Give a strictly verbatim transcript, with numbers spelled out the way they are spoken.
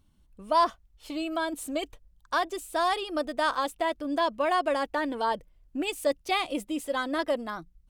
वाह्, श्रीमान स्मिथ, अज्ज सारी मददा आस्तै तुं'दा बड़ा बड़ा धन्नवाद। में सच्चैं इसदी सराह्ना करनां!